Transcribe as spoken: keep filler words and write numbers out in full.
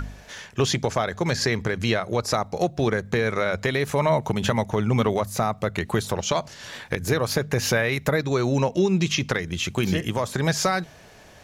Lo si può fare come sempre via WhatsApp oppure per telefono. Cominciamo col numero WhatsApp, che questo lo so, è zero sette sei tre due uno uno uno uno tre zero, quindi sì. I vostri messaggi.